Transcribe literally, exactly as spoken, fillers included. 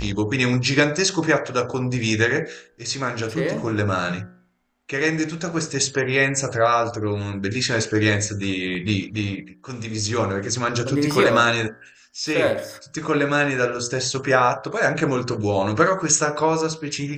cibo, quindi è un gigantesco piatto da condividere e si mangia Sì? tutti con le mani, che rende tutta questa esperienza, tra l'altro, una bellissima esperienza di, di- di- di condivisione, perché si mangia tutti con le Condivisione? mani, sì, Certo. tutti con le mani dallo stesso piatto, poi è anche molto buono, però questa cosa specifica